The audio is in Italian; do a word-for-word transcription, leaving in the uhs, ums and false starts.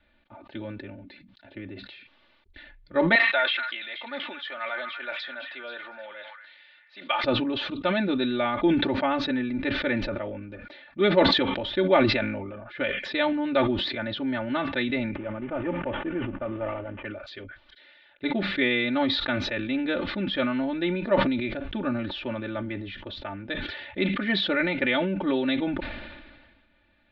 altri contenuti. Arrivederci. Roberta ci chiede come funziona la cancellazione attiva del rumore. Si basa sullo sfruttamento della controfase nell'interferenza tra onde. Due forze opposte uguali si annullano, cioè se a un'onda acustica ne sommiamo un'altra identica ma di fasi opposte, il risultato sarà la cancellazione. Le cuffie noise cancelling funzionano con dei microfoni che catturano il suono dell'ambiente circostante e il processore ne crea un clone con